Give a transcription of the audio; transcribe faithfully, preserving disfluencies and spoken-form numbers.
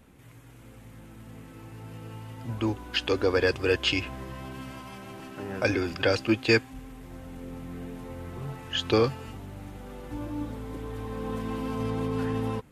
Ду, что говорят врачи. Понятно. Алло, здравствуйте. Что?